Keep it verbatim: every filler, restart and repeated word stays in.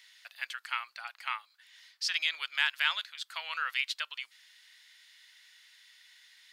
at entercom dot com. Sitting in with Matt Vallet, who's co-owner of H W